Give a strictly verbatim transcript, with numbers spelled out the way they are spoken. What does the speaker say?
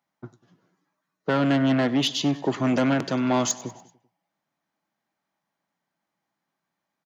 pełne nienawiści ku fundamentom mostu.